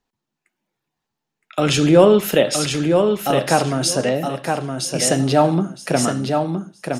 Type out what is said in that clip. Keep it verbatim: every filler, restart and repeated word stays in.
El juliol fresc, el juliol fresc, el Carme serè, el Carme serè, i Sant Jaume cremat. Sant Jaume cremat.